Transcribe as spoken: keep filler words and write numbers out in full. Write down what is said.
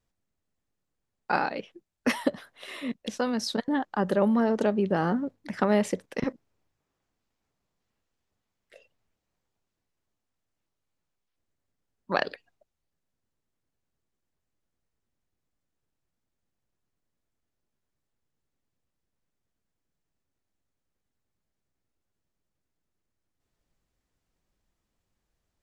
Ay, eso me suena a trauma de otra vida, ¿eh? Déjame decirte. Vale.